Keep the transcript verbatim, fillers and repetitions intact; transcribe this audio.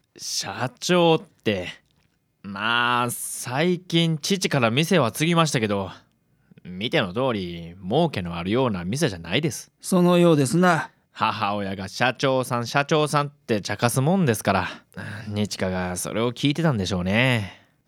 社長って、まあ最近父から店は継ぎましたけど、見ての通り儲けのあるような店じゃないです。そのようですな。母親が社長さん社長さんって茶化すもんですから、日華がそれを聞いてたんでしょうね。